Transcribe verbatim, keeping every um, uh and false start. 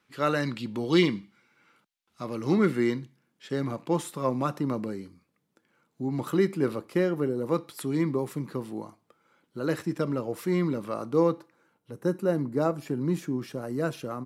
נקרא להם גיבורים, אבל הוא מבין שהם הפוסט-טראומטיים הבאים. הוא מחליט לבקר וללוות פצועים באופן קבוע, ללכת איתם לרופאים, לוועדות, לתת להם גב של מישהו שהיה שם